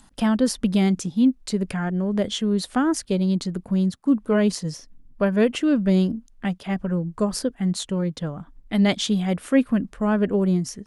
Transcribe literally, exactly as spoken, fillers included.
Countess began to hint to the Cardinal that she was fast getting into the Queen's good graces by virtue of being a capital gossip and storyteller, and that she had frequent private audiences